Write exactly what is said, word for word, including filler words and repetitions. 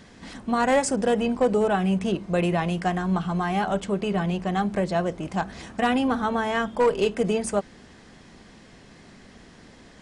महाराजा शुद्रदीन को दो रानी थी। बड़ी रानी का नाम महामाया और छोटी रानी का नाम प्रजावती था। रानी महामाया को एक दिन स्व